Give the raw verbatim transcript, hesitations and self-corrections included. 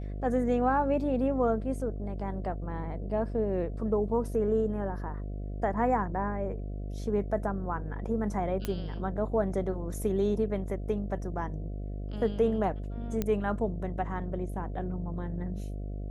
แต่จริงๆว่าวิธีที่เวิร์กที่สุดในการกลับมาก็คือดูพวกซีรีส์เนี่ยแหละค่ะแต่ถ้าอยากได้ชีวิตประจำวันอะที่มันใช้ได้จริงอะมันก็ควรจะดูซีรีส์ที่เป็นเซตติ้งปัจจุบันเซตติ้งแบบจริงๆแล้วผมเป็นประธานบริษัทอารมณ์ประมาณนั้น